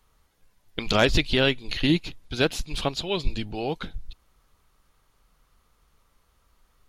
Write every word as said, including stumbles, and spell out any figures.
Im Dreißigjährigen Krieg besetzten Franzosen die Burg.